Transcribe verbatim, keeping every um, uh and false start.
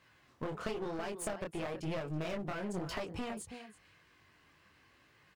When Clayton lights up at the idea of man buns and tight pants,